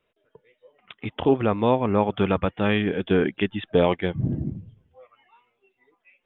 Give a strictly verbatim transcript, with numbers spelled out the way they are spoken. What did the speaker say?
Il trouve la mort lors de la bataille de Gettysburg.